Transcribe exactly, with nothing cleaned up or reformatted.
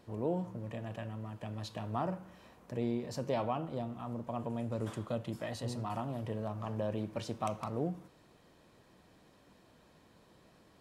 puluh. Kemudian ada nama Damas Damar, Tri Setiawan yang merupakan pemain baru juga di P S S Semarang yang didatangkan dari Persipal Palu.